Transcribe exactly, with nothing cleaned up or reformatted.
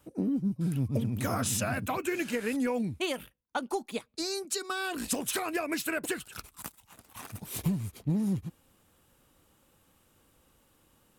Kas, dat doe een keer in, jong. Hier, een koekje. Eentje maar. Zult gaan, ja, mister Hebzucht.